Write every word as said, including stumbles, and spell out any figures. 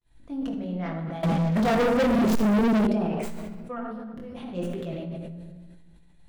Think of me now and then, and I will bring you some new eggs, for our young blue hen is beginning.